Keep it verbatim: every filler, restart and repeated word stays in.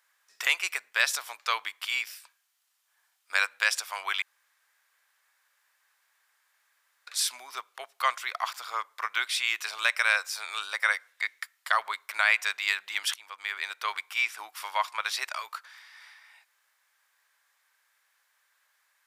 denk ik het beste van Toby Keith met het beste van Willie. Smoothe pop-country-achtige productie. Het is een lekkere, het is een lekkere cowboy-knijter die je, die je misschien wat meer in de Toby Keith-hoek verwacht. Maar er zit ook